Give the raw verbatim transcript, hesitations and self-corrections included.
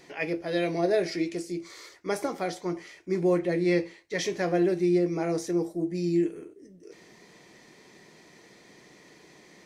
اگه پدر مادرش رو کسی مثلا فرض کن میبرد در یه جشن تولد، یه مراسم خوبی،